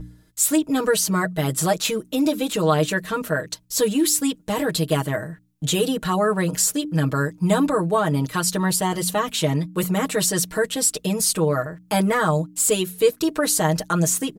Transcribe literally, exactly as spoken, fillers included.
Sleep Number Smart Beds let you individualize your comfort so you sleep better together. J D Power ranks Sleep Number number one in customer satisfaction with mattresses purchased in-store. And now, save fifty percent on the Sleep